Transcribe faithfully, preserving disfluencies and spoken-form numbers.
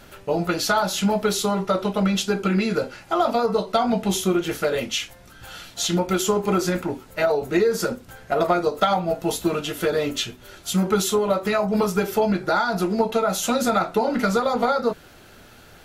Vamos pensar, se uma pessoa está totalmente deprimida, ela vai adotar uma postura diferente. Se uma pessoa, por exemplo, é obesa, ela vai adotar uma postura diferente. Se uma pessoa ela tem algumas deformidades, algumas alterações anatômicas, ela vai adotar